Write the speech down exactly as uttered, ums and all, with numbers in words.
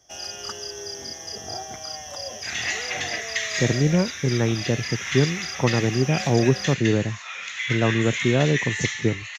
Termina en la intersección con Avenida Augusto Rivera, en la Universidad de Concepción.